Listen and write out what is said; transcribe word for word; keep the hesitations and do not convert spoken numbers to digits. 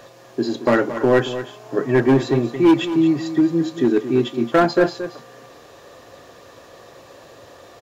This is part of a course for introducing PhD students to the PhD process.